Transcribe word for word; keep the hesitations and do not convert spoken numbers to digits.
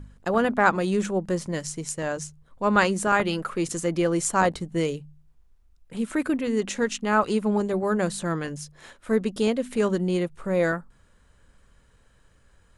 I went about my usual business, he says, while my anxiety increased as I daily sighed to thee. He frequented the church now even when there were no sermons, for he began to feel the need of prayer.